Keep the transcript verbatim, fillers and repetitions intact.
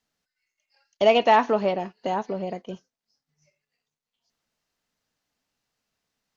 Era que te da flojera, te da flojera, ¿qué?